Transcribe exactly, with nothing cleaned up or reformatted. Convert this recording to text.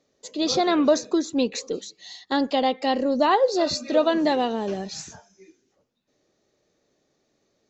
Creixen en boscos mixtos, encara que rodals es troben de vegades.